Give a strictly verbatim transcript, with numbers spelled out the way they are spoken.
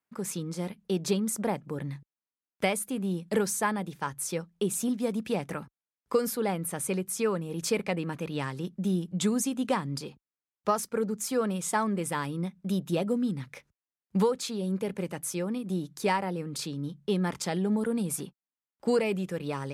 Singer e James Bradburn. Testi di Rossana Di Fazio e Silvia Di Pietro. Consulenza, selezione e ricerca dei materiali di Giusy Di Gangi. Post-produzione e sound design di Diego Minac. Voci e interpretazione di Chiara Leoncini e Marcello Moronesi. Cura editoriale